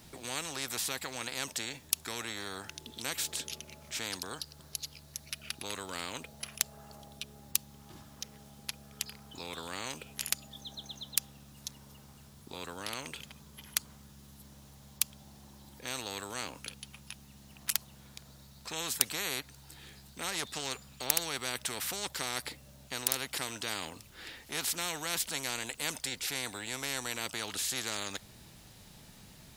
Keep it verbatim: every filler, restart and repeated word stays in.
one, leave the second one empty, go to your next chamber, load around, load around, load around, and load around. Close the gate. Now you pull it all the way back to a full cock and let it come down. It's now resting on an empty chamber. You may or may not be able to see that on the